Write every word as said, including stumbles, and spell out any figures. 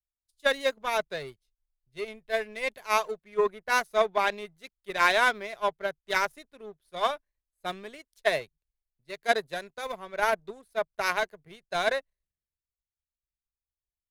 आश्चर्यक बात अछि जे इंटरनेट आ उपयोगिता सब वाणिज्यिक किरायामे अप्रत्याशित रूपसँ सम्मिलित छैक, जेकर जनतब हमरा दू सप्ताहक भीतर